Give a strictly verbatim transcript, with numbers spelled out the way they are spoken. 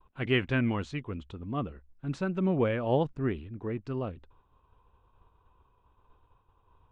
I gave ten more sequins to the mother, and sent them away all three in great delight.